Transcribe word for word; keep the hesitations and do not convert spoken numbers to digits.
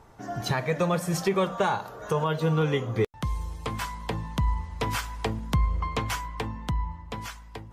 যাকে তোমার সৃষ্টিকর্তা তোমার জন্য লিখবে।